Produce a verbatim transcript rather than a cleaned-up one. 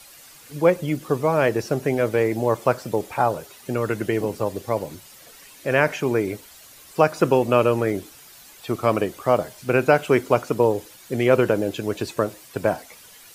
what you provide is something of a more flexible palette in order to be able to solve the problem. And actually, flexible not only to accommodate products, but it's actually flexible in the other dimension, which is front to back.